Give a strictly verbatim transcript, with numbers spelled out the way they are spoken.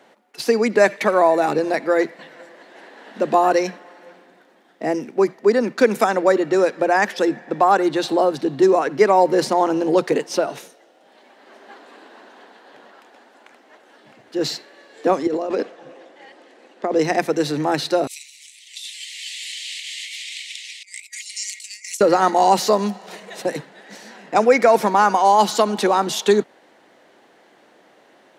See, we decked her all out. Isn't that great? The body. And we, we didn't couldn't find a way to do it, but actually the body just loves to do get all this on and then look at itself. Just, don't you love it? Probably half of this is my stuff. Says I'm awesome. And we go from I'm awesome to I'm stupid.